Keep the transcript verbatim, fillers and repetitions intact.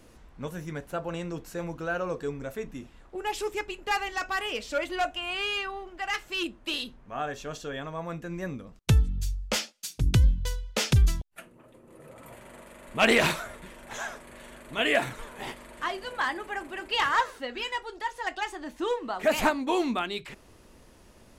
No sé si me está poniendo usted muy claro lo que es un graffiti. Una sucia pintada en la pared, eso es lo que es un graffiti. Vale, Xoxo, ya nos vamos entendiendo. María, María. Ay, de mano, pero, pero ¿qué hace? Viene a apuntarse a la clase de zumba. ¿Qué zambumba, Nick?